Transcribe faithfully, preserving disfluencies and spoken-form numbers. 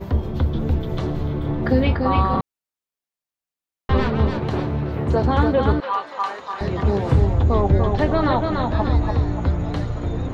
그러니까 진짜 사람들도 다 다니고 그러고 퇴근하고